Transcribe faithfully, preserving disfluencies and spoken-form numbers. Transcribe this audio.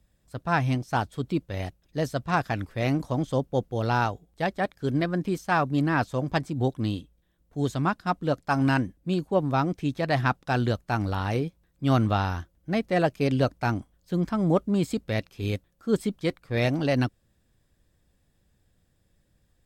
สภาแห่งชาติชุดที่แปดและสภาขันแขวงของสปป.ลาวจะจัดขึ้นในวันที่ยี่สิบมีนาคมสองพันสิบหกนี้ผู้สมัครรับเลือกตั้งนั้นมีความหวังที่จะได้รับการเลือกตั้งหลายย้อนว่าในแต่ละเขตเลือกตั้งซึ่งทั้งหมดมีสิบแปดเขตคือสิบเจ็ดแขวงและ